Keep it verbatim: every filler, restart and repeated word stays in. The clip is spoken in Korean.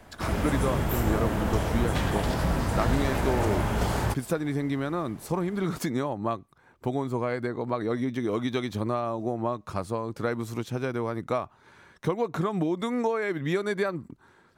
각별히도 좀 여러분들도 주의하시고 나중에 또 비슷한 일이 생기면은 서로 힘들거든요. 막 보건소 가야 되고 막 여기저기 여기저기 전화하고 막 가서 드라이브스루 찾아야 되고 하니까 결국 그런 모든 거에 미연에 대한